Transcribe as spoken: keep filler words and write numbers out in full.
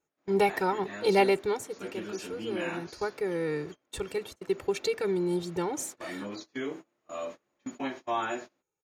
D'accord et et l'allaitement, c'était quelque chose, heu, toi que sur lequel tu t'étais projeté comme une évidence?